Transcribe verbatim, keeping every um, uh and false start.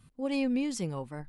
What are you musing over?